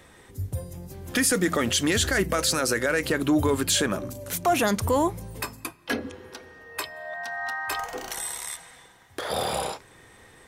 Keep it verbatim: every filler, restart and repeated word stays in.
Ty sobie kończ Mieszka i patrz na zegarek, jak długo wytrzymam. W porządku.